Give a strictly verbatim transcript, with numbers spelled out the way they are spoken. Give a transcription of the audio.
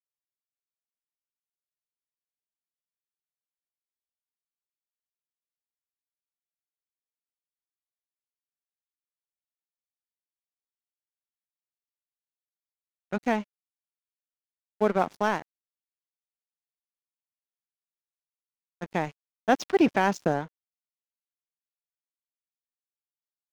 Okay. What about flat? Okay. That's pretty fast though.